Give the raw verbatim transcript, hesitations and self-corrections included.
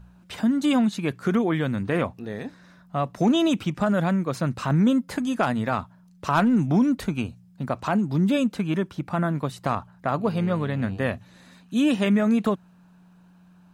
편지 형식의 글을 올렸는데요. 네. 아, 본인이 비판을 한 것은 반민특위가 아니라 반문특위, 그러니까 반문재인 특위를 비판한 것이다라고 해명을 했는데 이 해명이 더